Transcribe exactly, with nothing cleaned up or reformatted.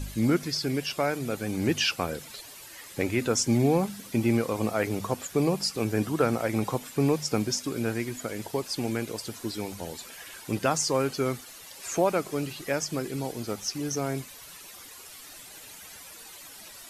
möglichst viel mitschreiben, weil wenn ihr mitschreibt, dann geht das nur, indem ihr euren eigenen Kopf benutzt. Und wenn du deinen eigenen Kopf benutzt, dann bist du in der Regel für einen kurzen Moment aus der Fusion raus. Und das sollte vordergründig erstmal immer unser Ziel sein.